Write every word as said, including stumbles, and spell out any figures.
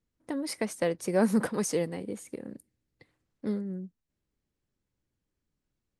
でもしかしたら違うのかもしれないですけどね。うん。